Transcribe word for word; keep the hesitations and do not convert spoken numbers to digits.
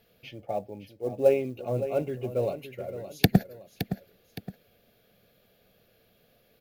problems were blamed on underdeveloped drivers.